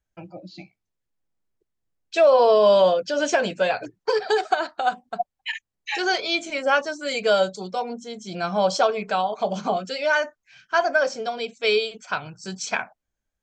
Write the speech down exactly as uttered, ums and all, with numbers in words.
个性？就就是像你这样，就是一其实他就是一个主动积极，然后效率高，好不好？就因为他他的那个行动力非常之强，